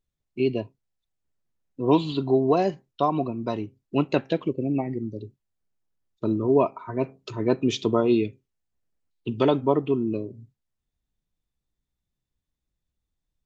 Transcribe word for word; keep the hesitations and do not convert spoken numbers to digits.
ايه ده؟ رز جواه طعمه جمبري وانت بتاكله كمان مع جمبري. فاللي هو حاجات حاجات مش طبيعية. خد بالك برضو ال...